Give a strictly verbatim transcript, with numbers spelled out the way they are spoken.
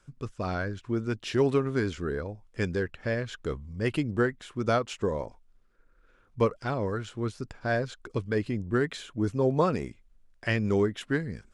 sympathized with the children of Israel in their task of making bricks without straw. But ours was the task of making bricks with no money and no experience.